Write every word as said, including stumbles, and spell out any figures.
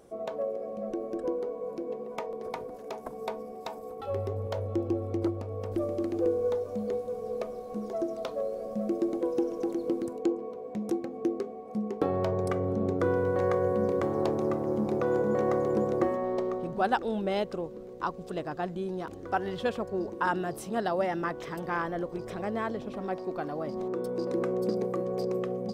Wala un metro aku pfuleka ka linya para leswi swa ku a mathinga lawa ya makhangana loko yi khangana leswi swa makuka lawa.